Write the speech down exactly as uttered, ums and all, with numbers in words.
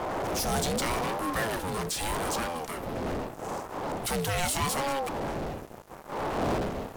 주어진 자원을 빨리 보는 제한하지 않는다. 전투의 수에서는